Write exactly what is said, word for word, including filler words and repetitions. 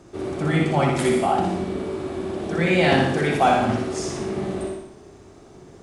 three point three five. three and thirty-five hundredths.